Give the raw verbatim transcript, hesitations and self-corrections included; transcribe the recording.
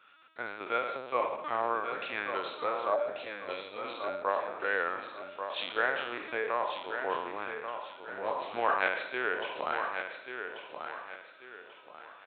And that's all the power of the canvas, that's all the canvas, and brought her there. She gradually paid off before her land. What's more, had steerage flag.